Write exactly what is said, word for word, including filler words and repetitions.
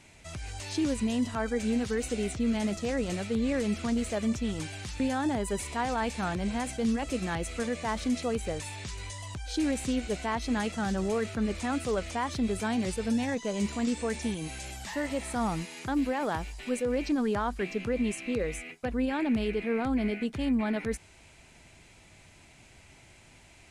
She was named Harvard University's Humanitarian of the Year in twenty seventeen. Rihanna is a style icon and has been recognized for her fashion choices. She received the Fashion Icon Award from the Council of Fashion Designers of America in twenty fourteen. Her hit song, Umbrella, was originally offered to Britney Spears, but Rihanna made it her own and it became one of her